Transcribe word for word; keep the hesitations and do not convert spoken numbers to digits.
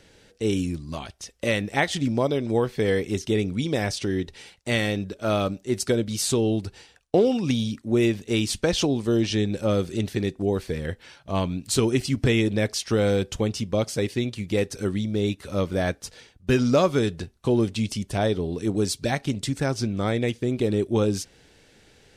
a lot. And actually, Modern Warfare is getting remastered, and um, it's going to be sold only with a special version of Infinite Warfare. Um, so if you pay an extra twenty bucks, I think you get a remake of that beloved Call of Duty title. It was back in two thousand nine, I think, and it was